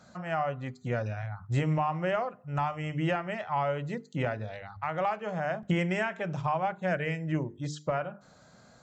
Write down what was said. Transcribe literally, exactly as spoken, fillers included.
में आयोजित किया जाएगा, जिम्बाब्वे और नामीबिया में आयोजित किया जाएगा। अगला जो है केन्या के धावक है रेंजू, इस पर